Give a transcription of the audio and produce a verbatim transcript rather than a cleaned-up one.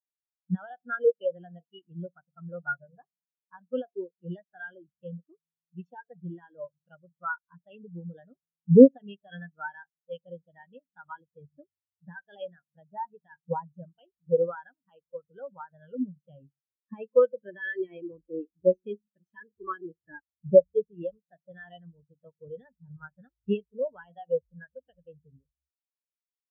నవరత్నాలు పేదలందరికీ ఇల్లు పథకంలో భాగంగా అర్హులకు ఇళ్ల స్థలాలు ఇచ్చేందుకు విశాఖ జిల్లాలో ప్రభుత్వ అసైన్డ్ భూములను భూ సమీకరణ ద్వారా సేకరించడాన్ని సవాలు చేస్తూ దాఖలైన ప్రజాహిత వాద్యంపై గురువారం హైకోర్టులో వాదనలు ముగిశాయి. హైకోర్టు ప్రధాన న్యాయమూర్తి justice Prashanth Kumar Mishra, justice M Satyanarayana మూర్తితో కూడిన ధర్మాసనం తీర్పును వాయిదా వేస్తున్నట్టు ప్రకటించింది.